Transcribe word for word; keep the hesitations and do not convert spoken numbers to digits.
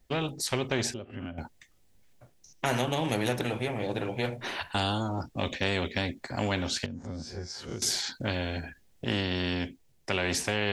Solo, solo te viste la primera. Ah, no, no, me vi la trilogía, me vi la trilogía. Ah, ok, ok. Ah, bueno, sí, entonces, pues, eh, y te la viste